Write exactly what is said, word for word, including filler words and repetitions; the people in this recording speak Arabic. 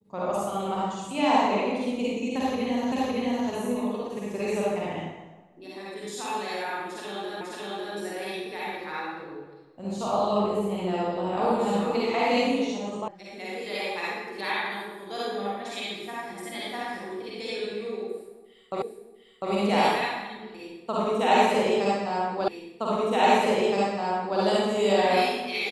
السكر اصلا لما هتشوفيها هتلاقي ممكن تيجي تيجي تاخدي منها تاخدي منها تخزني وتحطي في الفريزر كمان. يا حبيبتي ان شاء الله يا رب، ان شاء الله نضل زباين كده عندك على طول. ان شاء الله باذن الله. والله اول ما هتقولي الحاجه دي مش هتطلع. احنا كده يا حبيبتي قعدنا في الخضار وما رحناش عند الفاكهه، نسينا الفاكهه وقلت لك جايبه ضيوف. طب طب انت طب انت عايزه ايه فاكهه ولا طب انت عايزه ايه فاكهه ولا انت